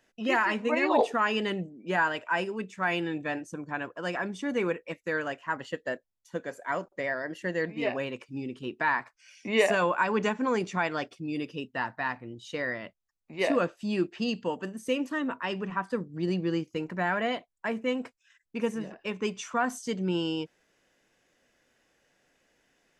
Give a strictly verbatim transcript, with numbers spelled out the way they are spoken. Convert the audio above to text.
Yeah, I think real. I would try and, in, yeah, like I would try and invent some kind of, like, I'm sure they would, if they're like have a ship that took us out there, I'm sure there'd be yeah. a way to communicate back. Yeah. So I would definitely try to like communicate that back and share it yeah. to a few people. But at the same time, I would have to really, really think about it, I think, because if, yeah. if they trusted me,